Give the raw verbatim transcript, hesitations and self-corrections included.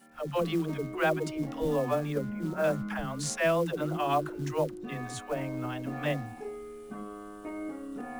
Her body, with a gravity pull of only a few earth pounds, sailed in an arc and dropped near the swaying line of men.